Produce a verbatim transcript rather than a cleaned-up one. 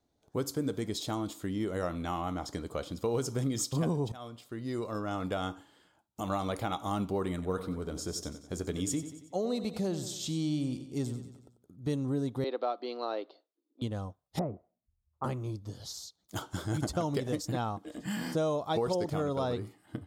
What's been the biggest challenge for you? Or now I'm asking the questions, but what's the biggest Ooh. challenge for you around uh, around like kind of onboarding and working with an assistant? Has it been easy? Only because she has been really great about being like, you know, hey, I need this. You tell me okay. this now. So I Forced told her like,